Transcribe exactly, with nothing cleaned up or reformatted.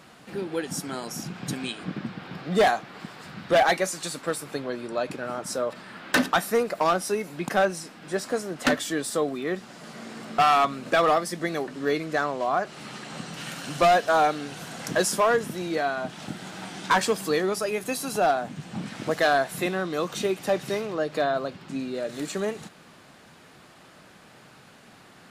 Look at what it smells to me. Yeah, but I guess it's just a personal thing whether you like it or not. So I think honestly, because just because the texture is so weird, um, that would obviously bring the rating down a lot. But um, as far as the uh, actual flavor goes, like if this was a like a thinner milkshake type thing, like uh, like the uh, Nutriment.